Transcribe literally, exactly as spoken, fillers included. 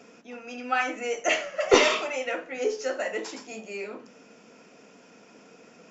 you minimize it and then put it in the fridge just like the tricky game